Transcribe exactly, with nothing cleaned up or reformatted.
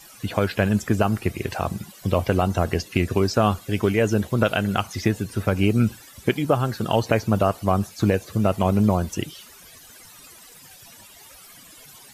Schleswig-Holstein insgesamt gewählt haben. Und auch der Landtag ist viel größer. Regulär sind hunderteinundachtzig Sitze zu vergeben. Mit Überhangs- und Ausgleichsmandaten waren es zuletzt hundertneunundneunzig.